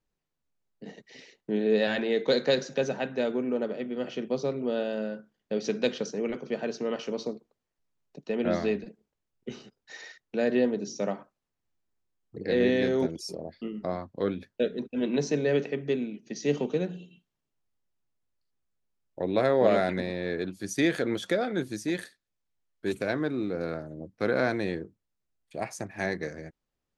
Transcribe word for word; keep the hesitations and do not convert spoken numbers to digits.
يعني ك- ك- كذا حد اقول له انا بحب محشي البصل، ما ما بيصدقش اصلا، يقول لك في حاجه اسمها محشي بصل؟ انت بتعمله ازاي اه، ده؟ لا جامد الصراحه. جميل إيه و... جدا الصراحة. مم. اه، قول لي. طب انت من الناس اللي هي بتحب الفسيخ وكده، والله هو ولا يعني بتحب؟ الفسيخ، المشكلة ان الفسيخ بيتعمل آه، بطريقة يعني مش احسن حاجة يعني.